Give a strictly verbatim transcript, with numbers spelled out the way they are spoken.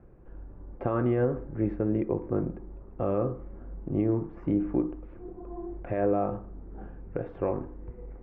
Tanya recently opened a new Seafood Paella restaurant.